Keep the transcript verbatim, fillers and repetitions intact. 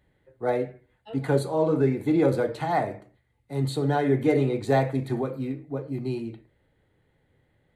right? Okay. Because all of the videos are tagged. And so now you're getting exactly to what you what you need.